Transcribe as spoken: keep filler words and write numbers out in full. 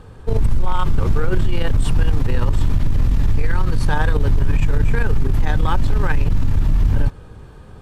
flock of roseate spoonbills here on the side of Laguna Shores Road. We've had lots of rain,